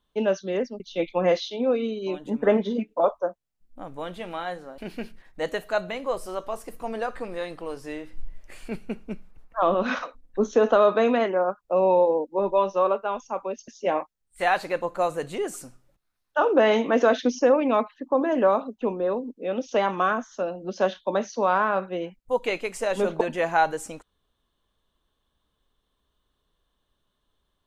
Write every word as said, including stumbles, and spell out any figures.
Minas mesmo, que tinha aqui um restinho, e um creme de ricota. Ah, bom demais, velho. Deve ter ficado bem gostoso. Aposto que ficou melhor que o meu, inclusive. Não, o seu tava bem melhor. O gorgonzola dá um sabor especial. Você acha que é por causa disso? Também, mas eu acho que o seu nhoque ficou melhor que o meu. Eu não sei, a massa do seu acho que ficou mais suave. Por quê? O que que você O meu achou que ficou. deu de errado, assim?